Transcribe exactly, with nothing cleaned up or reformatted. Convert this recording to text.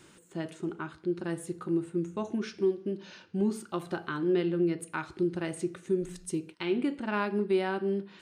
Zeit von achtunddreißig Komma fünf Wochenstunden muss auf der Anmeldung jetzt achtunddreißig Komma fünfzig eingetragen werden.